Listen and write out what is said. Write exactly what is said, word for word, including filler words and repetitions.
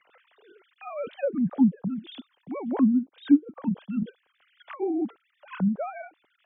Our seven continents were one single continent, cold and dire.